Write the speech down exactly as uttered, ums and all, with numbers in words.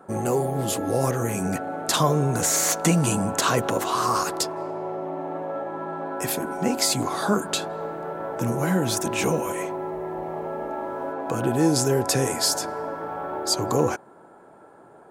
nose-watering, tongue-stinging type of hot. If it makes you hurt, then where's the joy? But it is their taste, so go ahead.